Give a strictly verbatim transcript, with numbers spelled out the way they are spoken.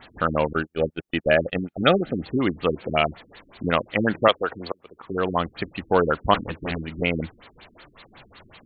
turnovers. You love to see that. And another thing, too, is like, uh, you know, Aaron Tressler comes up with a career-long sixty-four yard punt at the end of the game.